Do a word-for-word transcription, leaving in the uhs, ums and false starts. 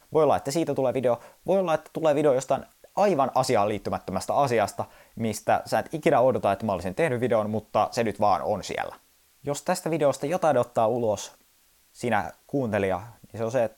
Voi olla, että siitä tulee video, voi olla, että tulee video jostain aivan asiaan liittymättömästä asiasta, mistä sä et ikinä odota, että mä olisin tehnyt videon, mutta se nyt vaan on siellä. Jos tästä videosta jotain ottaa ulos sinä kuuntelija, niin se on se, että